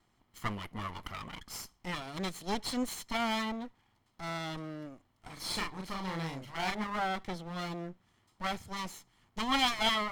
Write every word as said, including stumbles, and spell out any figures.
from, like, Marvel Comics. Yeah, and it's Lichtenstein, um, shit, what's all their names? Ragnarok is one, Breathless. The one I, I